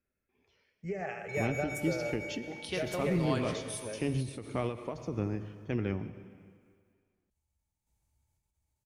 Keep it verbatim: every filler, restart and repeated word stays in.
Yeah, yeah, One that's thing is que the eu O te, que é te that's tão the falo inglês, nojento, mas velho. changing to color faster than Chameleon.